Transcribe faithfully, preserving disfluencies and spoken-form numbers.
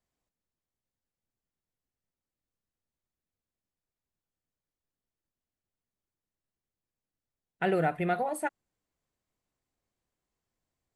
Allora, prima cosa,